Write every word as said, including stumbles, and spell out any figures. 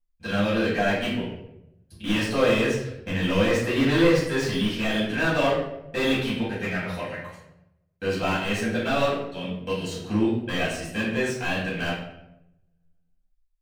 entrenadores de cada equipo. Y esto es, en el oeste y en el este se elige al entrenador del equipo que tenga mejor récord. Entonces va ese entrenador con todo su crew de asistentes a entrenar